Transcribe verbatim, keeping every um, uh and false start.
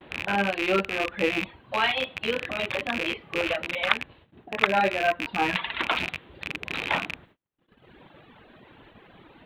Uh, you look real pretty. Why did you come with the Sunday school, young man? I forgot I got up in time.